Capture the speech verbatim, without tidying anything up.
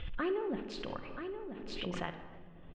I know that story, I know that story, she said.